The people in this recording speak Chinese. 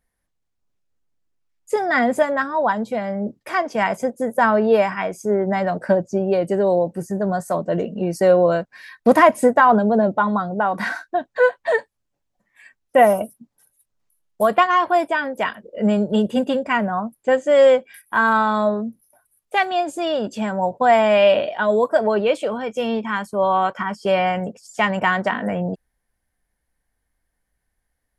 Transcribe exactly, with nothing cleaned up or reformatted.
是男生，然后完全看起来是制造业还是那种科技业，就是我不是这么熟的领域，所以我不太知道能不能帮忙到他。对，我大概会这样讲，你你听听看哦，就是嗯。在面试以前，我会呃，我可我也许会建议他说，他先像你刚刚讲的，你